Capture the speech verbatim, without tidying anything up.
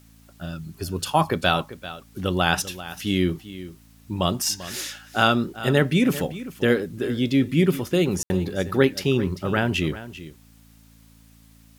because um, we'll talk about about the last, the last few, few months, months. Um, and they're beautiful. They're beautiful. They're, they're, you do beautiful things and a great team around you.